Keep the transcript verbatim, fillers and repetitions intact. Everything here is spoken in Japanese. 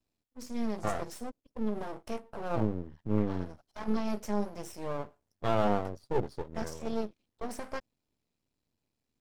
かもしれないですけど、はい、そういうのも結構、うんうん、考えちゃうんですよ。ああ、そうですよね。私、大阪